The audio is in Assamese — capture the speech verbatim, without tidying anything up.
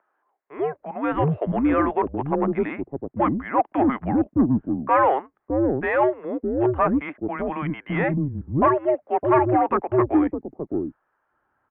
মোৰ কোনো এজন সমনীয়াৰ লগত কথা পাতিলেই মই বিৰক্ত হৈ পৰো কাৰণ তেওঁ মোক কথা শেষ কৰিবলৈ নিদিয়ে আৰু মোৰ কথাৰ ওপৰতে কথা কয়